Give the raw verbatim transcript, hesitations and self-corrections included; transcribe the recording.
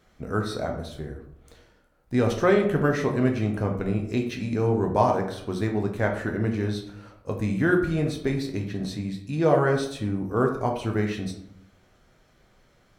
in Earth's atmosphere. The Australian commercial imaging company H E O Robotics was able to capture images of the European Space Agency's E R S two Earth observations